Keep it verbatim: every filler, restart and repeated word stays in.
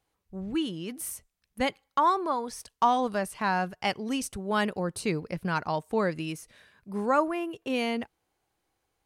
weeds that almost all of us have at least one or two, if not all four of these, growing in